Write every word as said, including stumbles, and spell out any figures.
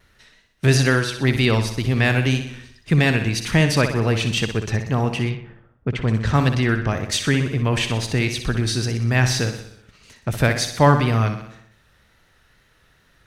Visitors reveals the humanity, humanity's trance-like relationship with technology, which when commandeered by extreme emotional states produces a massive effects far beyond